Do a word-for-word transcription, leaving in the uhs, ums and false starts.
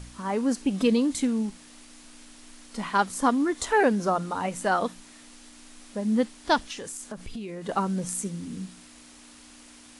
I was beginning to to have some returns on myself when the Duchess appeared on the scene.